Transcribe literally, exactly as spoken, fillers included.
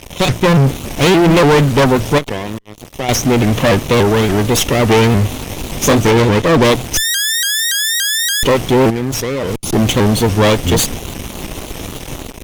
Then, even the word double click on, the fascinating part there where you're describing something like, oh, that start doing in sales in terms of like just